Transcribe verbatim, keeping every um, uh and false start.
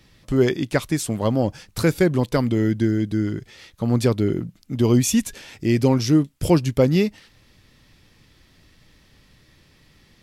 peu écartés sont vraiment très faibles en termes de, de, de, comment dire, de, de réussite. Et dans le jeu proche du panier,